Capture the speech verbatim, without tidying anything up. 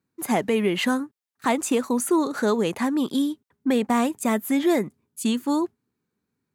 彩贝润霜含茄红素和维他命 E， 美白加滋润，肌肤